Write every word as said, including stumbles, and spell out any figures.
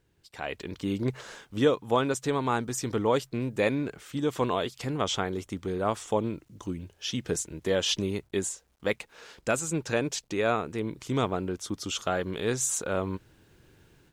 entgegen. Wir wollen das Thema mal ein bisschen beleuchten, denn viele von euch kennen wahrscheinlich die Bilder von grünen Skipisten. Der Schnee ist weg. Das ist ein Trend, der dem Klimawandel zuzuschreiben ist. Ähm